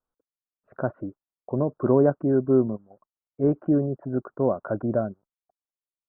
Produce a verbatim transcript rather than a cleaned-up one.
しかし、このプロ野球ブームも永久に続くとは限らぬ